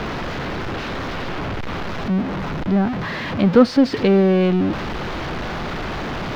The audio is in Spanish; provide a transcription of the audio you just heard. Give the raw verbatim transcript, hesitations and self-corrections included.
¿Ya? Entonces el